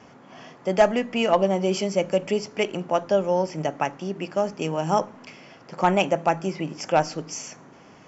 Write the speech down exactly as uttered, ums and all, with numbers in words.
the W P organisation secretaries played important roles in the party because they will help to connect the parties with its grassroots